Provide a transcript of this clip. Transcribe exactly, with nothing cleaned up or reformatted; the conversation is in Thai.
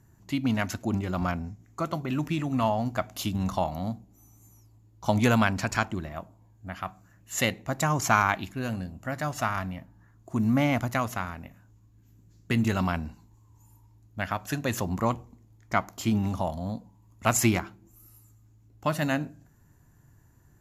ที่มีนามสกุลเยอรมันก็ต้องเป็นลูกพี่ลูกน้องกับคิงของของเยอรมันชัดๆอยู่แล้วนะครับเสร็จพระเจ้าซาร์อีกเรื่องหนึ่งพระเจ้าซาร์เนี่ยคุณแม่พระเจ้าซาร์เนี่ยเป็นเยอรมันนะครับซึ่งไปสมรสกับคิงของรัสเซียเพราะฉะนั้น